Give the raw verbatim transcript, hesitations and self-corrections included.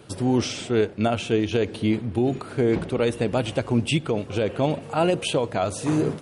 Wzdłuż naszej rzeki Bug, która jest najbardziej taką dziką rzeką, ale przy okazji